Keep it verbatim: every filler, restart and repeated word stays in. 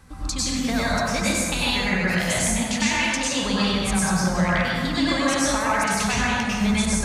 To be filled, this angered Rufus and tried to take away Anselm's authority, even going so far as to try and convince